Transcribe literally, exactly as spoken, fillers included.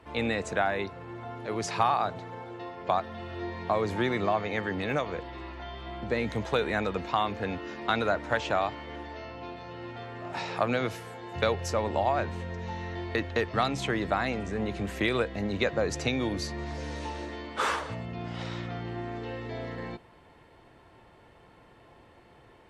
In there today, it was hard, but I was really loving every minute of it. Being completely under the pump and under that pressure, I've never felt so alive. It, it runs through your veins and you can feel it and you get those tingles.